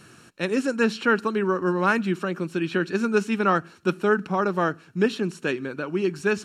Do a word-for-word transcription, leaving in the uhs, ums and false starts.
And isn't this church, let me re- remind you, Franklin City Church, isn't this even our the third part of our mission statement, that we exist